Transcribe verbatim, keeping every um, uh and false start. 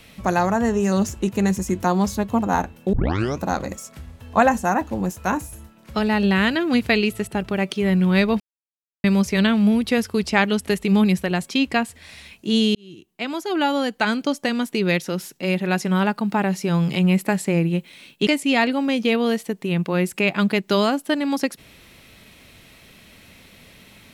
palabra de Dios y que necesitamos recordar una y otra vez. Hola Sara, ¿cómo estás? Hola Lana, muy feliz de estar por aquí de nuevo. Me emociona mucho escuchar los testimonios de las chicas y hemos hablado de tantos temas diversos eh, relacionados a la comparación en esta serie, y que si algo me llevo de este tiempo es que aunque todas tenemos experiencia